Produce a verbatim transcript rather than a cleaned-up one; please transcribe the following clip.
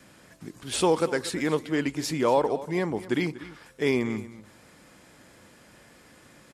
sorg dat ek so een of twee liedjies 'n jaar opneem, of drie, en